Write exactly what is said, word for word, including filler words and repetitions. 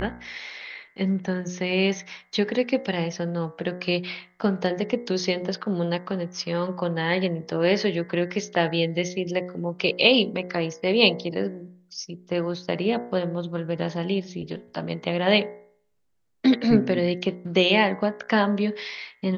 ¿verdad? Entonces, yo creo que para eso no, pero que con tal de que tú sientas como una conexión con alguien y todo eso, yo creo que está bien decirle como que, hey, me caíste bien, ¿quieres, si te gustaría, podemos volver a salir, si yo también te agradé, pero de que dé algo a cambio